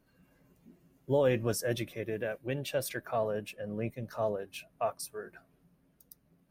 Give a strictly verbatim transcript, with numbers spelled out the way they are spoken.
Lloyd was educated at Winchester College and Lincoln College, Oxford.